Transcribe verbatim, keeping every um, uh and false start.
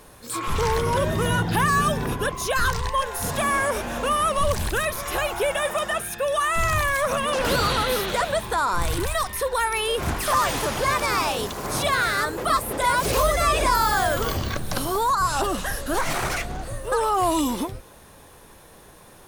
Oh, help! The jam monster! Oh, it's taking over the square! Step aside! Not to worry! Time for Plan A! Jam Buster Tornado! Oh.